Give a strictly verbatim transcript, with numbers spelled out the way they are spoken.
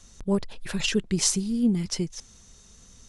What if I should be seen at it?